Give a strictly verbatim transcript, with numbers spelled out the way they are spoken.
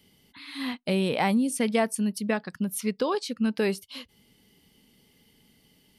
И они садятся на тебя как на цветочек, ну, то есть